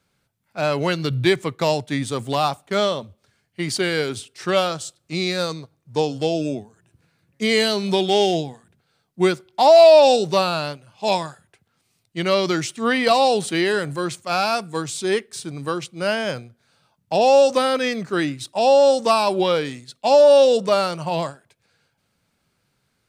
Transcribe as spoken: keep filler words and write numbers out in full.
uh, when the difficulties of life come. He says, trust in the Lord, in the Lord, with all thine heart. You know, there's three alls here in verse five, verse six, and verse nine. All thine increase, all thy ways, all thine heart.